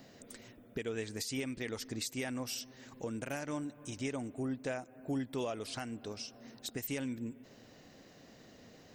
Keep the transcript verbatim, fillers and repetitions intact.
Pero desde siempre los cristianos honraron y dieron culto a los santos, especialmente